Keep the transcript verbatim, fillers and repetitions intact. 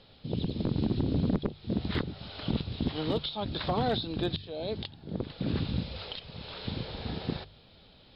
It looks like the fire's in good shape.